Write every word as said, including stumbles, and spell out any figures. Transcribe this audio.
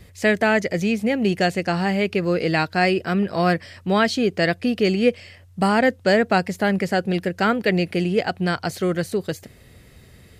सरताज अजीज ने अमरीका से कहा है कि वो इलाकाई अमन और मुआशी तरक्की के लिए भारत पर पाकिस्तान के साथ मिलकर काम करने के लिए अपना असर व रसूख